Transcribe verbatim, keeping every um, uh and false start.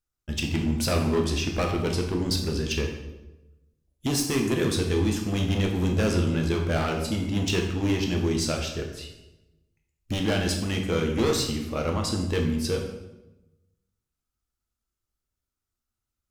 Ne citim în Psalmul optzeci și patru, versetul unsprezece. Este greu să te uiți cum îi binecuvântează Dumnezeu pe alții în timp ce tu ești nevoit să aștepți. Biblia ne spune că Iosif a rămas în temniță